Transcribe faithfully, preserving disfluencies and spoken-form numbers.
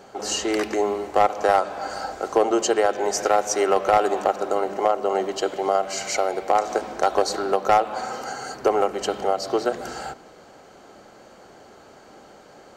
Și din partea conducerii administrației locale, din partea domnului primar, domnului viceprimar și așa mai departe, ca Consiliul Local, domnilor viceprimari, scuze,